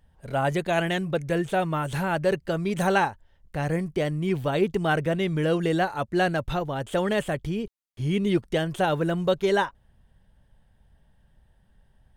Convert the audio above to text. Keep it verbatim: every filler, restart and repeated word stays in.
राजकारण्यांबद्दलचा माझा आदर कमी झाला कारण त्यांनी वाईट मार्गाने मिळवलेला आपला नफा वाचवण्यासाठी हीन युक्त्यांचा अवलंब केला.